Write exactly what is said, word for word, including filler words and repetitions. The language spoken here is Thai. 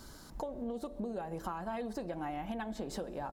ก็รู้สึกเบื่อสิคะจะให้รู้สึกยังไงให้นั่งเฉยๆอะ